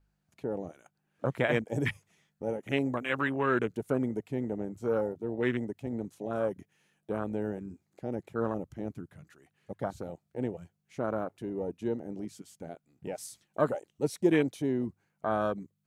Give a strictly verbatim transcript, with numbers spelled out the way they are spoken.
Carolina. Okay. And, and they like hang on every word of defending the kingdom, and uh, they're waving the kingdom flag down there in kind of Carolina Panther country. Okay. So anyway, shout out to uh, Jim and Lisa Staton. Yes. Okay, let's get into um,